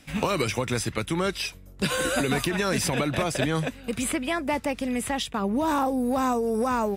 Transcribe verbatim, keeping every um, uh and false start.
Ouais, bah je crois que là c'est pas too much. Le mec est bien, il s'emballe pas, c'est bien. Et puis c'est bien d'attaquer le message par waouh, waouh, waouh.